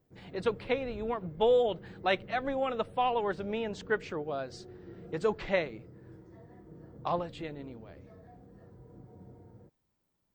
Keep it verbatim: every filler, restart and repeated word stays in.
It's okay that you weren't bold like every one of the followers of me in Scripture was. It's okay. I'll let you in anyway.